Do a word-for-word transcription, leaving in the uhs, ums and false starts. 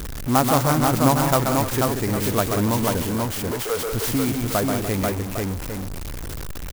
Mazahan could not help not visiting it like a motion, perceived by the king.